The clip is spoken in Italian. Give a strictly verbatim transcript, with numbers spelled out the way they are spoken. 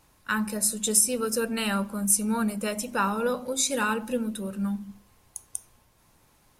Anche al successivo torneo con Simone Teti Paolo uscirà al primo turno.